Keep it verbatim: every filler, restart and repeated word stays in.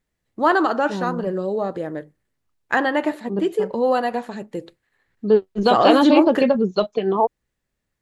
وانا ما اقدرش اعمل اه اللي هو بيعمله. انا ناجح في حتتي بالظبط. وهو ناجح في حتته. بالظبط انا فقصدي شايفه ممكن. كده بالظبط ان هو